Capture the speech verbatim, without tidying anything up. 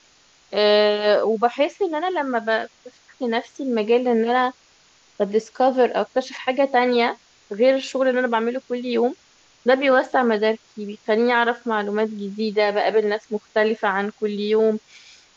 أه وبحس ان انا لما ب- بفتح لنفسي المجال ان انا بديسكفر او اكتشف حاجة تانية غير الشغل اللي انا بعمله كل يوم، ده بيوسع مداركي، بيخليني اعرف معلومات جديدة، بقابل ناس مختلفة عن كل يوم.